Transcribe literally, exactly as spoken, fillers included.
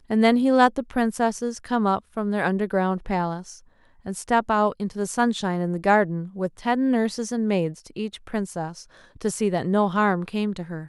And then he let the princesses come up from their underground palace and step out into the sunshine in the garden with ten nurses and maids to each princess to see that no harm came to her.